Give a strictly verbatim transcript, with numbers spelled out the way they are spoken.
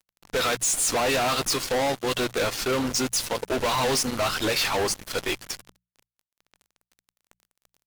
Bereits zwei Jahre zuvor wurde der Firmensitz von Oberhausen nach Lechhausen verlegt.